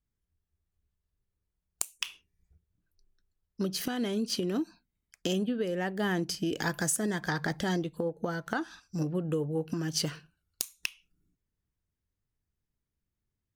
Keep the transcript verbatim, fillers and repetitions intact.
Mu kifaananyi kino enjuba eraga nti akasana kaakatandika okwaka mu budde obw'okumakya.